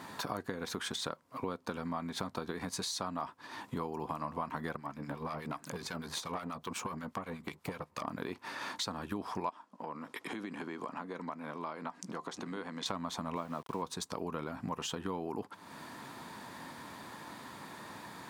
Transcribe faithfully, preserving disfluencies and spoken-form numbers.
aikajärjestyksessä luettelemaan, niin sanotaan, että ihan se sana jouluhan on vanha germaaninen laina. Eli se on itse lainautunut Suomeen parinkin kertaan. Eli sana juhla on hyvin, hyvin vanha germaaninen laina, joka sitten myöhemmin sama sana lainautui Ruotsista uudelleen muodossa joulu.